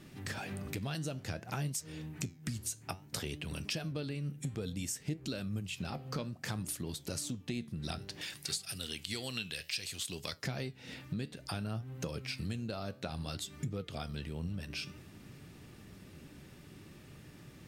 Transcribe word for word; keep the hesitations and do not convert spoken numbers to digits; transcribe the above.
Gemeinsamkeit eins, Gebietsabtretungen. Chamberlain überließ Hitler im Münchner Abkommen kampflos das Sudetenland. Das ist eine Region in der Tschechoslowakei mit einer deutschen Minderheit, damals über drei Millionen Menschen.